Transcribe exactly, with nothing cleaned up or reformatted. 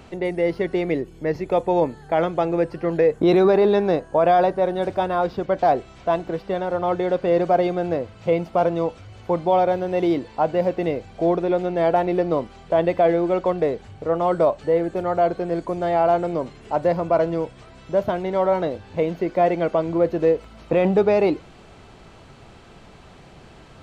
Indian ദേശീയ ടീമിൽ മെസ്സിക്കൊപ്പവും കളം പങ്കുവച്ചിട്ടുണ്ട്. ഇരുവരിൽ നിന്ന് ഒരാളെ തിരഞ്ഞെടുക്കാൻ ആവശ്യപ്പെട്ടാൽ താൻ ക്രിസ്ത്യാനോ റൊണാൾഡോയുടെ പേര് പറയുമെന്ന് ഹെയ്ൻസ് പറഞ്ഞു. ഫുട്ബോളർ എന്ന നിലയിൽ അദ്ദേഹത്തിന് കൂടുതലൊന്നും നേടാനില്ലെന്നും തൻ്റെ കഴിവുകൾ കൊണ്ട് റൊണാൾഡോ ദൈവത്തിനോടടുത്ത് നിൽക്കുന്നയാളാണെന്നും അദ്ദേഹം പറഞ്ഞു. ദ സണ്ണിനോടാണ് ഹെയ്ൻസ് ഇക്കാര്യങ്ങൾ പങ്കുവച്ചത്. രണ്ടുപേരിൽ